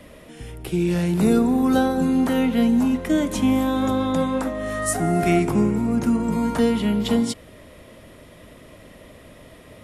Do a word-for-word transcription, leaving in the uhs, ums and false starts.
给爱流浪的人一个家，送给孤独的人真。